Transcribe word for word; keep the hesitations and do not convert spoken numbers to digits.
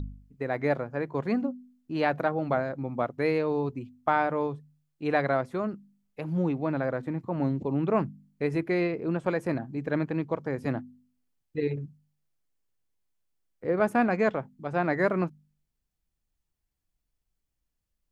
de la guerra, sale corriendo y atrás bomba- bombardeos, disparos, y la grabación es muy buena, la grabación es como en- con un dron, es decir, que es una sola escena, literalmente no hay corte de escena. Eh, es basada en la guerra, basada en la guerra, no,